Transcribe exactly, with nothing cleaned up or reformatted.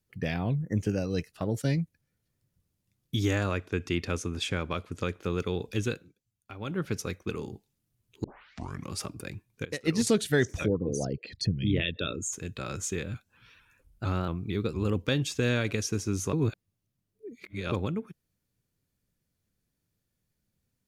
down into that like puddle thing. Yeah, like the details of the shellbuck with like the little. Is it? I wonder if it's like little or something. It, it just looks very Portal-like to me. Yeah, it does. It does. Yeah. Um, you've got the little bench there. I guess this is. Oh, yeah. I wonder what.